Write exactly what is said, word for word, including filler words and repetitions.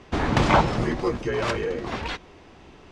Reaper K I A.